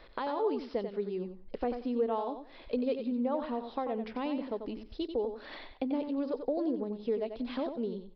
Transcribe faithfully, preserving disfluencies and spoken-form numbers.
I always send for you, if I see you at all, and yet you know how hard I'm trying to help these people, and that you are the only one here that can help me.